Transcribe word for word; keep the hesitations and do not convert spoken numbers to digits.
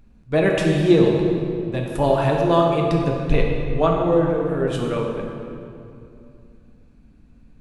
Better to yield than fall headlong into the pit. One word of hers would open.